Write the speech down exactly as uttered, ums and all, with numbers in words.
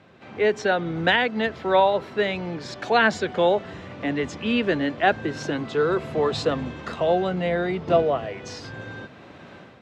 It's a magnet for all things classical, and it's even an epicenter for some culinary delights.